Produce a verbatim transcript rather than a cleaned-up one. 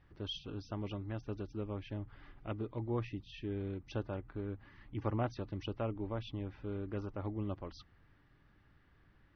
Też samorząd miasta zdecydował się, aby ogłosić przetarg, informację o tym przetargu właśnie w gazetach ogólnopolskich.